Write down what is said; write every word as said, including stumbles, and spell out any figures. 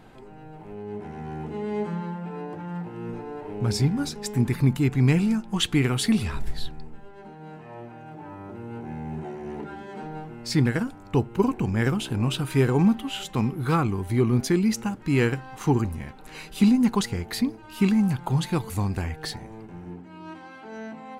Μαζί μας στην τεχνική επιμέλεια ο Σπύρος Ηλιάδης. Σήμερα το πρώτο μέρος ενός αφιερώματος στον Γάλλο βιολοντσελίστα Pierre Fournier, χίλια εννιακόσια έξι με χίλια εννιακόσια ογδόντα έξι.